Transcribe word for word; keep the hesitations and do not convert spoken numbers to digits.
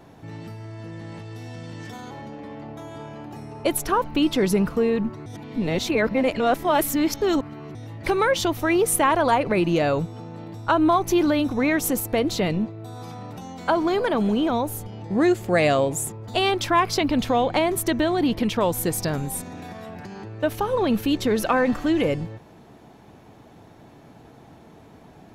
Its top features include commercial-free satellite radio, a multi-link rear suspension, aluminum wheels, roof rails, and traction control and stability control systems. The following features are included: